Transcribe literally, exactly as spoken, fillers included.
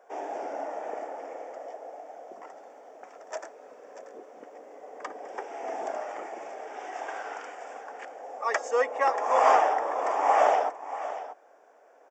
I see, Cap, come on.